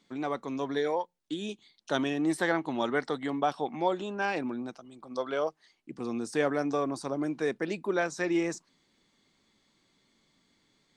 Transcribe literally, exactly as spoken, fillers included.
Molina va con doble O, y también en Instagram como Alberto-Molina, el Molina también con doble O, y pues donde estoy hablando no solamente de películas, series,